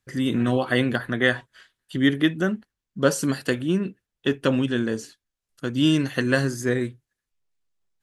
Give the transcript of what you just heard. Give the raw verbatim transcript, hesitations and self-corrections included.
لي ان هو هينجح نجاح كبير جدا، بس محتاجين التمويل اللازم. فدي نحلها ازاي؟